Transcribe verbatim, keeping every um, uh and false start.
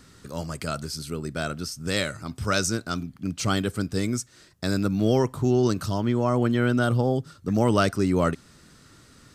oh my God, this is really bad. I'm just there. I'm present. I'm, I'm trying different things. And then the more cool and calm you are when you're in that hole, the more likely you are to